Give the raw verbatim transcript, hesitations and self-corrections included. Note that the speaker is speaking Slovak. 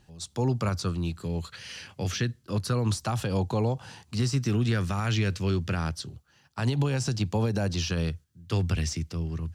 o spolupracovníkoch, o, všet, o celom stave okolo, kde si tí ľudia vážia tvoju prácu. A neboja sa ti povedať, že dobre si to urobil.